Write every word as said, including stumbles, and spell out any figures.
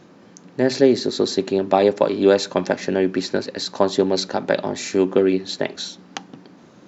Nestle is also seeking a buyer for its U S confectionery business as consumers cut back on sugary snacks